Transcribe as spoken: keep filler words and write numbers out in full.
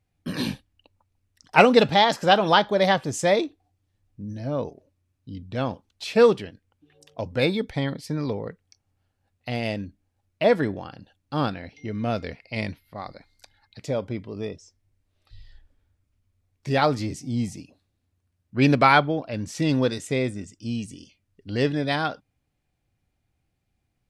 I don't get a pass because I don't like what they have to say? No, you don't. Children, obey your parents in the Lord, and everyone honor your mother and father. I tell people this. Theology is easy. Reading the Bible and seeing what it says is easy. Living it out,